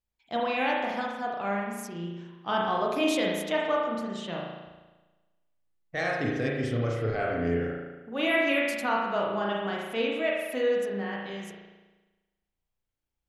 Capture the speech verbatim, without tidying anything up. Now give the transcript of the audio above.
And we are at the Health Hub R N C on all locations. Jeff, welcome to the show. Kathy, thank you so much for having me here. We are here to talk about one of my favorite foods, and that is